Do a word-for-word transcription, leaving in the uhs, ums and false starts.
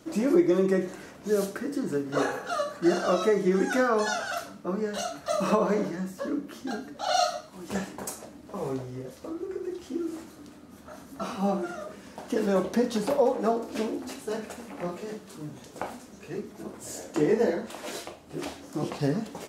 Here we're gonna get little pictures of you. Yeah, okay, here we go. Oh yes. Oh yes, you're cute. Oh yes. Oh yes. Oh, look at the cute. Oh, get little pictures. Oh no, no, just that. Okay. Okay, stay there. Okay.